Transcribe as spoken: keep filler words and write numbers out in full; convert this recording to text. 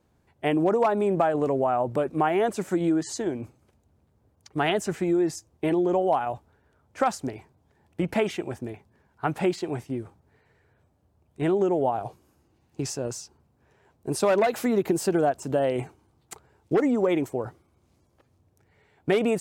And what do I mean by a little while? But my answer for you is soon. My answer for you is in a little while. Trust me. Be patient with me. I'm patient with you. In a little while, he says. And so I'd like for you to consider that today. What are you waiting for? Maybe it's